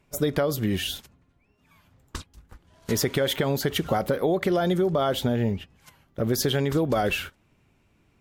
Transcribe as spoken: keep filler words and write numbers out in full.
deitar os bichos. Esse aqui eu acho que é um cento e setenta e quatro. Ou aquele lá é nível baixo, né, gente? Talvez seja nível baixo.